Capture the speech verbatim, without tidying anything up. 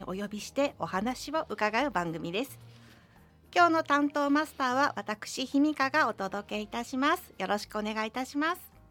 お呼びしてお話を伺う番組です。今日の担当マスターは私ひみかがお届けいたします。よろしくお願いいたします。